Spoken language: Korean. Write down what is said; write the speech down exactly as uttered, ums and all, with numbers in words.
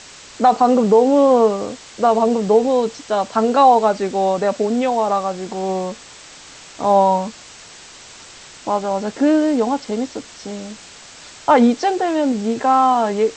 나 방금 너무, 나 방금 너무 진짜 반가워가지고, 내가 본 영화라 가지고, 어, 맞아, 맞아. 그 영화 재밌었지. 아, 이쯤 되면 네가